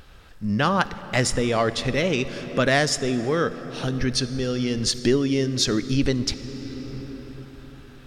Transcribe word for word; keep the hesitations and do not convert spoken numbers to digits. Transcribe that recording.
Not as they are today, but as they were hundreds of millions, billions, or even t-